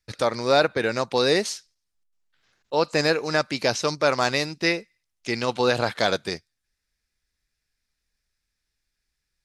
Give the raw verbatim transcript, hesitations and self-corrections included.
estornudar pero no podés, o tener una picazón permanente que no podés rascarte.